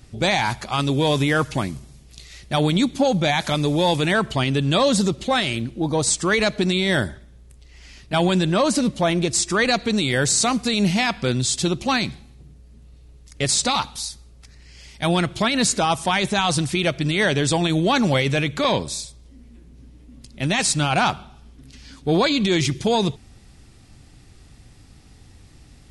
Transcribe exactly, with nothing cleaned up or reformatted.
back on the wheel of the airplane. Now, when you pull back on the wheel of an airplane, the nose of the plane will go straight up in the air. Now, when the nose of the plane gets straight up in the air, something happens to the plane. It stops. And when a plane is stopped five thousand feet up in the air, there's only one way that it goes. And that's not up. Well, what you do is you pull the